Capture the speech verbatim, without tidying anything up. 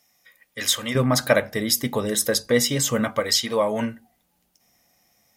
El sonido más característico de esta especie suena parecido a un